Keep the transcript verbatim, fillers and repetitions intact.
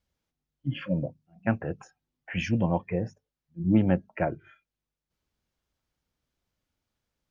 Ils fondent un quintet, puis jouent dans l'orchestre de Louis Metcalfe.